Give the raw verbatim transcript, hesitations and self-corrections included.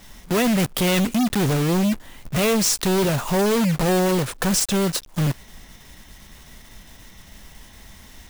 When they came into the room, there stood a whole bowl of custards on